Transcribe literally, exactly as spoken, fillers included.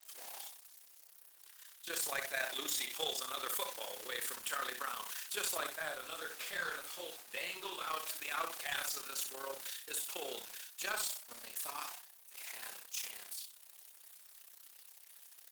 Just like that, Lucy pulls another football away from Charlie Brown. Just like that, another carrot of hope dangled out to the outcasts of this world is pulled just when they thought they had a chance.